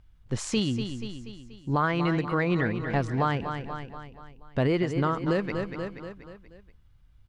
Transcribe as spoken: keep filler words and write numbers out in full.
The seed lying in the granary has life, but it is not living.